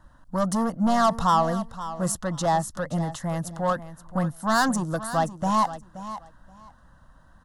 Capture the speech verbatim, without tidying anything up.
"We'll do it now, Polly," whispered Jasper in a transport. "When Phronsie looks like that."